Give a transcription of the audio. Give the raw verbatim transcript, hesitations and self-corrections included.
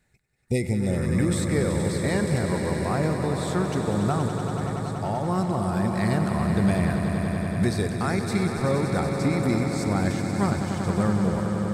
They can learn new skills and have a reliable, searchable knowledge base, all online and on demand. Visit itpro dot t v slash crunch to learn more.